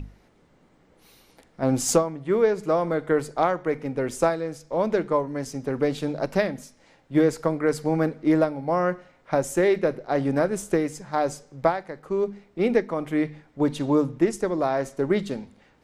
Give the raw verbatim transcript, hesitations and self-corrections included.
And some U S lawmakers are breaking their silence on their government's intervention attempts. U S Congresswoman Ilhan Omar has said that the United States has backed a coup in the country which will destabilize the region.